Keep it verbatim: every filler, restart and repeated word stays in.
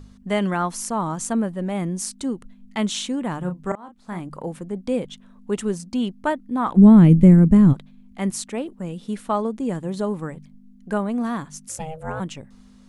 Then Ralph saw some of the men stoop and shoot out a broad plank over the ditch, which was deep but not wide thereabout, and straightway he followed the others over it, going last save Roger.